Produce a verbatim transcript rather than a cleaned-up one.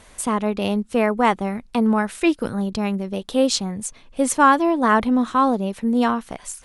Saturday in fair weather, and more frequently during the vacations, his father allowed him a holiday from the office.